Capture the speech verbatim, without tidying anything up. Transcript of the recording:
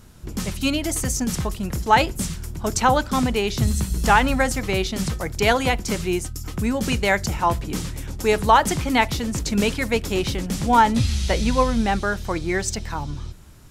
If you need assistance booking flights, hotel accommodations, dining reservations, or daily activities, we will be there to help you. We have lots of connections to make your vacation one that you will remember for years to come.